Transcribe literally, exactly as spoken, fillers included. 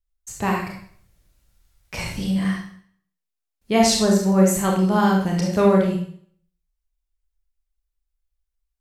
Spack. Cathena. Yeshua's voice held love and authority.